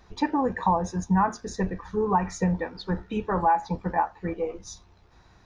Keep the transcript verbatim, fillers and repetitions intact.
It typically causes nonspecific flu-like symptoms with fever lasting for about three days.